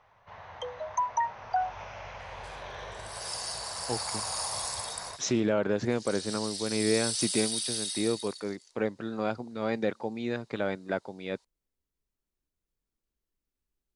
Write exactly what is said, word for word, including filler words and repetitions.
Ok. Sí, la verdad es que me parece una muy buena idea. Sí tiene mucho sentido porque, por ejemplo, no va, a- no va a vender comida, que la, ven- la comida